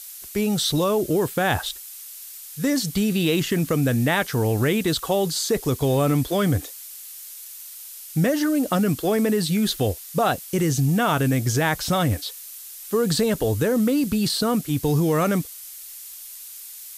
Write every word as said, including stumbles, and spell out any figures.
being slow or fast. This deviation from the natural rate is called cyclical unemployment. Measuring unemployment is useful, but it is not an exact science. For example, there may be some people who are unemployed